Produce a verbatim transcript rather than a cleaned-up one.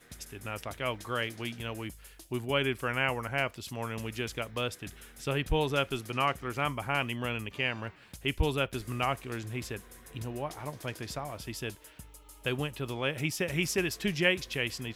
And I was like, oh great, we you know we've we've waited for an hour and a half this morning and we just got busted. So he pulls up his binoculars. I'm behind him running the camera. He pulls up his binoculars and he said, you know what, I don't think they saw us. He said they went to the left. He said he said it's two jakes chasing. He,